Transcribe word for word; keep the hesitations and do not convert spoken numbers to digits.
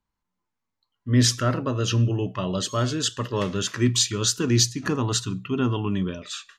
Més tard va desenvolupar les bases per a la descripció estadística de l'estructura de l'univers.